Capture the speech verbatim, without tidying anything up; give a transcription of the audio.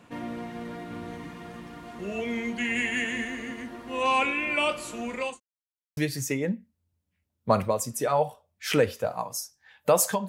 Wir sie sehen, manchmal sieht sie auch schlechter aus. Das kommt